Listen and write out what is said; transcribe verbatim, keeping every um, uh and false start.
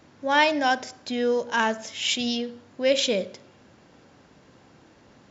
Why not do as she wished?